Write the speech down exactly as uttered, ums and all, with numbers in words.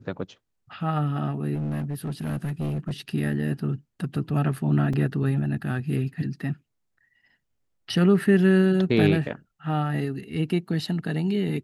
थे कुछ। हाँ हाँ, वही मैं भी सोच रहा था कि कुछ किया जाए, तो तब तक तुम्हारा फोन आ गया, तो वही मैंने कहा कि यही खेलते हैं। चलो फिर। अ, पहले। ठीक है। हाँ, एक एक क्वेश्चन करेंगे,